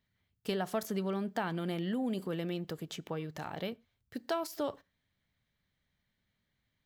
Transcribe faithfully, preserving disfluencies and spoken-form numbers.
che la forza di volontà non è l'unico elemento che ci può aiutare, piuttosto